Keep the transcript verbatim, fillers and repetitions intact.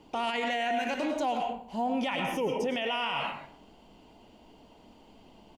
ตายแล้วมันก็ต้องจองห้องใหญ่สุดใช่ไหมล่ะ